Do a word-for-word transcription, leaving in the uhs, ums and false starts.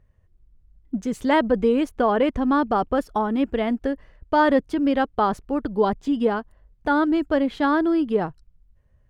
जिसलै बदेस दौरे थमां बापस औने परैंत्त भारत च मेरा पासपोर्ट गोआची गेआ तां में परेशान होई गेआ।